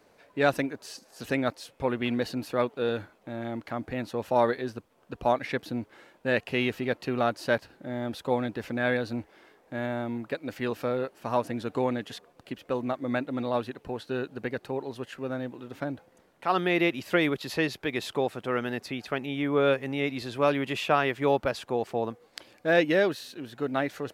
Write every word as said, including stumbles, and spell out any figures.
Yeah, I think it's, it's the thing that's probably been missing throughout the um, campaign so far. It is the, the partnerships, and they're key. If you get two lads set, um, scoring in different areas and um, getting the feel for, for how things are going, it just keeps building that momentum and allows you to post the, the bigger totals, which we're then able to defend. Callum made eighty-three, which is his biggest score for Durham in a T twenty. You were in the eighties as well. You were just shy of your best score for them. Uh, yeah, it was it was a good night for us.